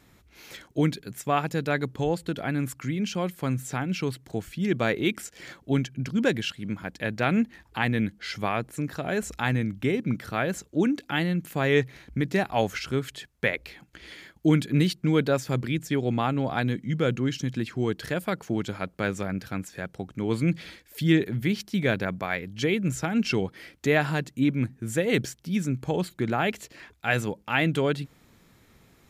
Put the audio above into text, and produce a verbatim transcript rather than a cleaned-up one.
Und zwar hat er da gepostet einen Screenshot von Sanchos Profil bei X und drüber geschrieben hat er dann einen schwarzen Kreis, einen gelben Kreis und einen Pfeil mit der Aufschrift Back. Und nicht nur, dass Fabrizio Romano eine überdurchschnittlich hohe Trefferquote hat bei seinen Transferprognosen, viel wichtiger dabei, Jadon Sancho, der hat eben selbst diesen Post geliked, also eindeutig